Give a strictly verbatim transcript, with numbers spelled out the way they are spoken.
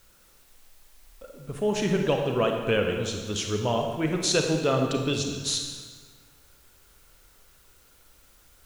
Before she had got the right bearings of this remark, we had settled down to business.